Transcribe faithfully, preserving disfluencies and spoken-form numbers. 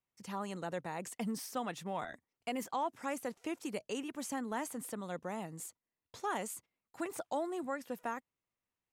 Italian leather bags, and so much more. And is all priced at fifty to eighty percent less than similar brands. Plus, Quince only works with factories